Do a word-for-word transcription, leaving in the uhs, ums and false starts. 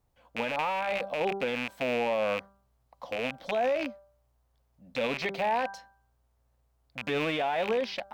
When I open for Coldplay, Doja Cat, Billie Eilish,